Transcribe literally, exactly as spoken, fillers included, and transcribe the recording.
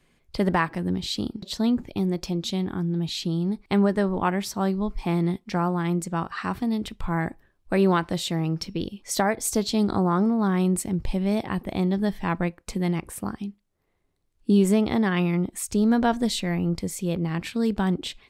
to the back of the machine. Stitch length and the tension on the machine, and with a water-soluble pen, draw lines about half an inch apart where you want the shirring to be. Start stitching along the lines and pivot at the end of the fabric to the next line. Using an iron, steam above the shirring to see it naturally bunch